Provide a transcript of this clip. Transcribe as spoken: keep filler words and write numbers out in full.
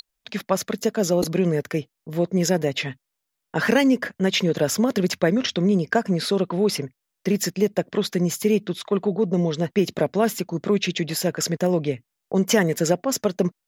в паспорте оказалась брюнеткой. Вот незадача. Охранник начнет рассматривать, поймет, что мне никак не сорок восемь. тридцать лет так просто не стереть, тут сколько угодно можно петь про пластику и прочие чудеса косметологии. Он тянется за паспортом,